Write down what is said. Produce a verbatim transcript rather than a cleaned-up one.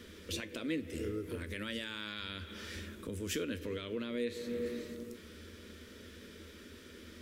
Exactamente, para que no haya confusiones, porque alguna vez